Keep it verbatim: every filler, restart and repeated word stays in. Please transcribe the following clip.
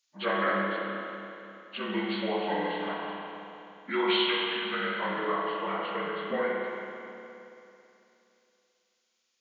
dynamic to move forth on this path. You're still keeping it under wraps, perhaps by this point.